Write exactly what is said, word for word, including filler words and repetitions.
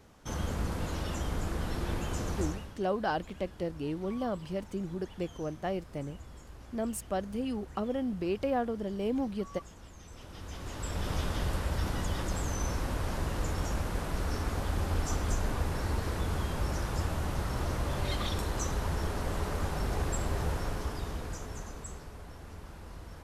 Cloud ಆರ್ಕಿಟೆಕ್ಚರ್‌ಗೆ ಒಳ್ಳೆ ಅಭ್ಯರ್ಥಿನ ಹುಡುಕ್ಬೇಕು ಅಂತ ಇರ್ತೇನೆ. ನಮ್ ಸ್ಪರ್ಧೆಯು ಅವರನ್ನ ಬೇಟೆಯಾಡೋದ್ರಲ್ಲೇ ಮುಗಿಯುತ್ತೆ.